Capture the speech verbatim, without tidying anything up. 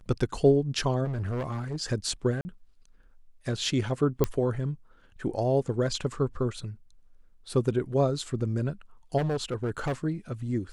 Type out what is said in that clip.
but the cold charm in her eyes had spread, as she hovered before him, to all the rest of her person, so that it was, for the minute, almost a recovery of youth.